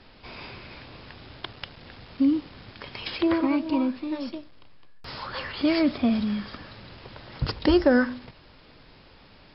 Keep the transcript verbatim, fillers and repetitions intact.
Hmm? Can they see the crack in its head? Oh, there it is. There its head is. It's bigger.